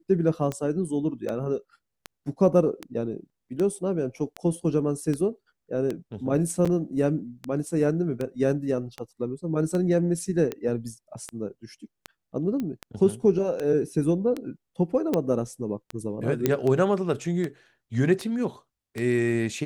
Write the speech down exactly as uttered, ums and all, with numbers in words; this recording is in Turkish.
ligde bile kalsaydınız olurdu. Yani hani bu kadar yani biliyorsun abi yani çok koskocaman sezon. Yani Hı hı. Manisa'nın yen, Manisa yendi mi? Ben- Yendi yanlış hatırlamıyorsam. Manisa'nın yenmesiyle yani biz aslında düştük. Anladın mı? Hı hı. Koskoca e, sezonda e, top oynamadılar aslında baktığın zaman Evet abi. ya oynamadılar çünkü yönetim yok. Ee, şey